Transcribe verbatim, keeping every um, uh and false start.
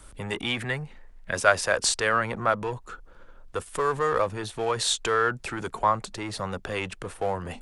In the evening, as I sat staring at my book, the fervor of his voice stirred through the quantities on the page before me.